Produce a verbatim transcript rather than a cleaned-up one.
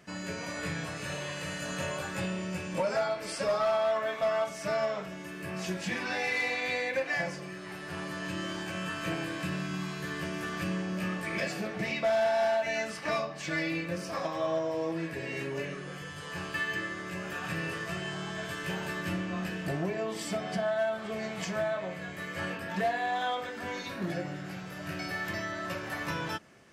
Well, I'm sorry, my son, should you leave and ask Mister Peabody's gold train is all we do with. Well, sometimes we travel down the Green River